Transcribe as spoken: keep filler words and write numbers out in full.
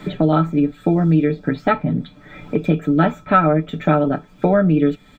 velocity of four meters per second, it takes less power to travel at four meters